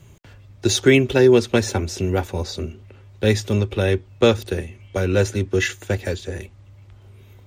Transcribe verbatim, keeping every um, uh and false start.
The screenplay was by Samson Raphaelson, based on the play "Birthday" by Leslie Bush Fekete.